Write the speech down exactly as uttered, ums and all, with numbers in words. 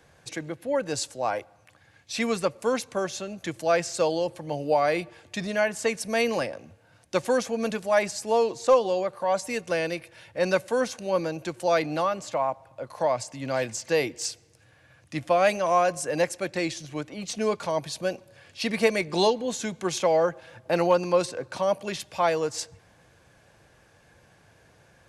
Before this flight, she was the first person to fly solo from Hawaii to the United States mainland, the first woman to fly slow, solo across the Atlantic, and the first woman to fly nonstop across the United States. Defying odds and expectations with each new accomplishment, she became a global superstar and one of the most accomplished pilots